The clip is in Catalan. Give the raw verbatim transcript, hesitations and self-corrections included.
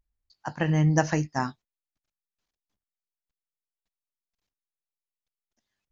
aprenent d'afaitar.